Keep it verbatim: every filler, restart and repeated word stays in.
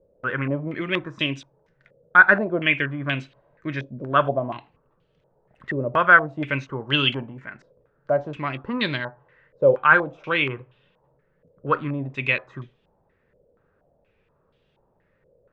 I mean, it would make the Saints, I think it would make their defense, it would just level them up to an above-average defense to a really good defense. That's just my opinion there. So I would trade what you needed to get to